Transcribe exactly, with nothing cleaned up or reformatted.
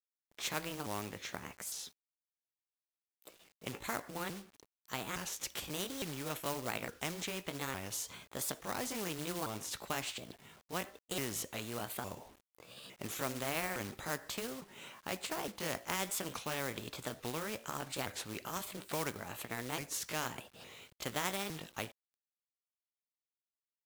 chugging along the tracks. In part one, I asked Canadian U F O writer M J Benares the surprisingly nuanced question, what is a U F O? And from there, in part two, I tried to add some clarity to the blurry objects we often photograph in our night sky. To that end, I